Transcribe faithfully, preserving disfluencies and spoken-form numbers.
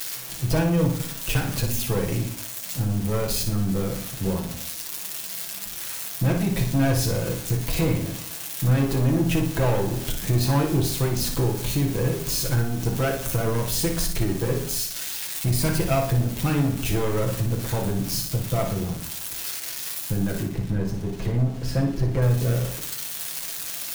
Daniel chapter three and verse number one. Nebuchadnezzar the king made an image of gold, whose height was threescore cubits, and the breadth thereof six cubits. He set it up in the plain of Dura in the province of Babylon. Then Nebuchadnezzar the king sent together